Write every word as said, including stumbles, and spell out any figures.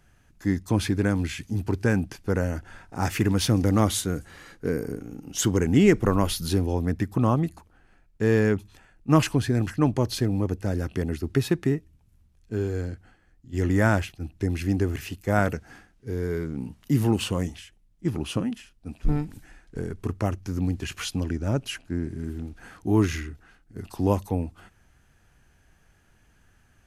que consideramos importante para a afirmação da nossa uh, soberania, para o nosso desenvolvimento económico. Uh, nós consideramos que não pode ser uma batalha apenas do P C P, uh, e aliás, portanto, temos vindo a verificar uh, evoluções, evoluções portanto, hum. uh, por parte de muitas personalidades que uh, hoje uh, colocam